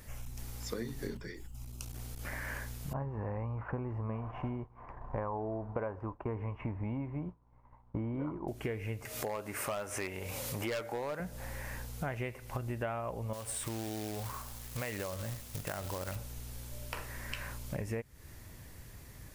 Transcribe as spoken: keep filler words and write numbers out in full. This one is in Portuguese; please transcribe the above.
Isso aí é terrível. Mas é, infelizmente é o Brasil que a gente vive e o que a gente pode fazer de agora, a gente pode dar o nosso melhor, né, de agora. Mas é